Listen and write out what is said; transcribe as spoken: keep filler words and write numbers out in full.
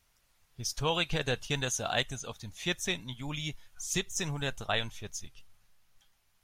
Historiker datieren das Ereignis auf den vierzehnten Juli siebzehnhundertdreiundvierzig.